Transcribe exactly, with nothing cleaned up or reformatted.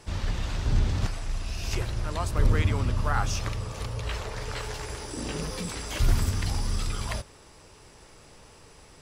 Shit, I lost my radio in the crash.